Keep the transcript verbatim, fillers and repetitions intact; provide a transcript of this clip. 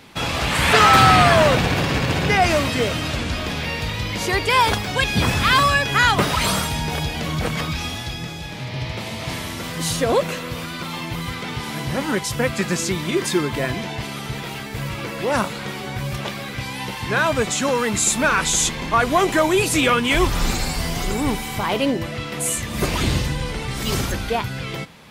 Sold! Nailed it! Sure did! Witness our power! Shulk? I never expected to see you two again. Well, now that you're in Smash, I won't go easy on you! Ooh, fighting words. You forget.